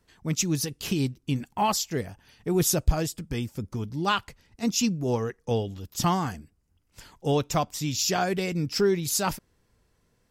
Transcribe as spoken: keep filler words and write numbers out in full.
When she was a kid in Austria, it was supposed to be for good luck, and she wore it all the time. Autopsies showed Ed and Trudy suffered